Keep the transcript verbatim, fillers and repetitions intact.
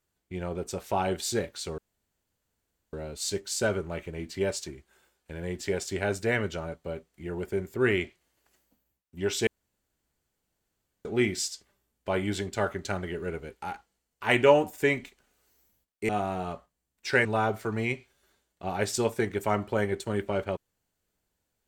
you know, that's a five six or, or a six seven like an A T S T. And an A T S T has damage on it, but you're within three. You're safe at least by using Tarkin Town to get rid of it. I I don't think it, uh train lab for me. Uh, I still think if I'm playing a twenty-five health